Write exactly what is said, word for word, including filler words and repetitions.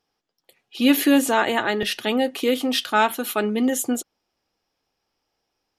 Hierfür sah er eine strenge Kirchenstrafe von mindestens